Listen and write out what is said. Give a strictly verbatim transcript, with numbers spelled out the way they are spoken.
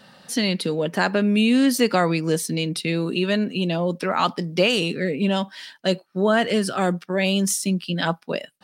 listening to? What type of music are we listening to? Even, you know, throughout the day, or, you know, like what is our brain syncing up with?